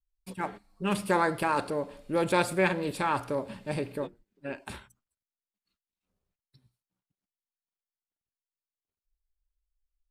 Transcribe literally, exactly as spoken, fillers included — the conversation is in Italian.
Sca- non scavalcato, l'ho già sverniciato, ecco. Eh,